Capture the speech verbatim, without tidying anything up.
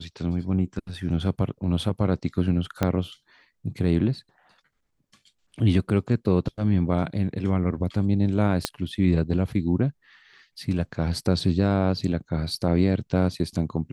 cositas muy bonitas y unos, apar- unos aparaticos y unos carros increíbles. Y yo creo que todo también va en, el valor va también en la exclusividad de la figura, si la caja está sellada, si la caja está abierta, si están